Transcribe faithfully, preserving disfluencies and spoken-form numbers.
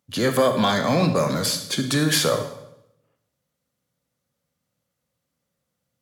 Give up my own bonus to do so.